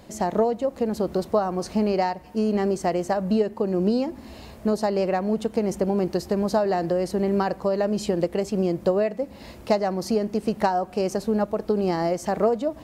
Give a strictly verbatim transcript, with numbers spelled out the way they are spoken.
Desarrollo, que nosotros podamos generar y dinamizar esa bioeconomía. Nos alegra mucho que en este momento estemos hablando de eso en el marco de la misión de crecimiento verde, que hayamos identificado que esa es una oportunidad de desarrollo.